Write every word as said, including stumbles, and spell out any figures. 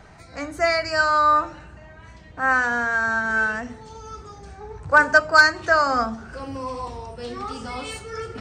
¿En serio? Ah, ¿cuánto, cuánto? Como veintidós.